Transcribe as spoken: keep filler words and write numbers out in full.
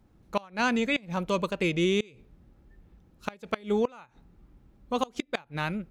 ก่อนหน้านี้ก็ยังทำตัวปกติดีใครจะไปรู้ล่ะว่าเขาคิดแบบนั้น